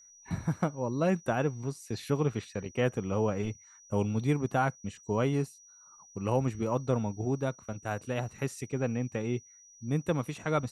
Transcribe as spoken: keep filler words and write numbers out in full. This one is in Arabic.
والله انت عارف، بص الشغل في الشركات اللي هو ايه، لو المدير بتاعك مش كويس واللي هو مش بيقدر مجهودك، فانت هتلاقي هتحس كده ان انت ايه، ان انت مفيش حاجة